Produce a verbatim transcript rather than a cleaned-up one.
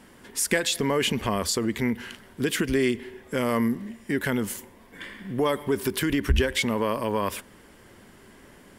sketch the motion path so we can literally um, you kind of work with the two D projection of our, of our